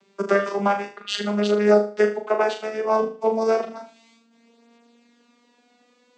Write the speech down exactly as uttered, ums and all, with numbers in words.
Preromànica, si no més aviat d'època baix medieval o moderna.